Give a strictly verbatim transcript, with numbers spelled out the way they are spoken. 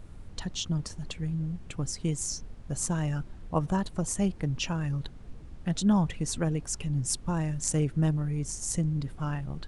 Touch not that ring, 'twas his, the sire of that forsaken child, and naught his relics can inspire save memories sin defiled.